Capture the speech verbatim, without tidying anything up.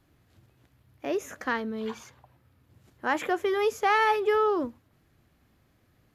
É Sky, mas... Eu acho que eu fiz um incêndio!